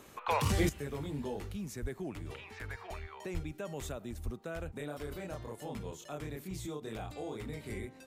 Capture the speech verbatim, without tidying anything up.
Este domingo quince de julio, quince de julio te invitamos a disfrutar de la verbena Profondos a beneficio de la O N G